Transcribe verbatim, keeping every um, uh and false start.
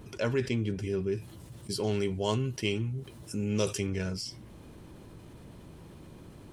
Everything you deal with is only one thing and nothing else.